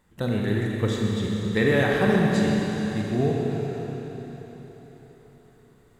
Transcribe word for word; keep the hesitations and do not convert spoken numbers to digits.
일단은 내릴 것인지, 내려야 하는지, 그리고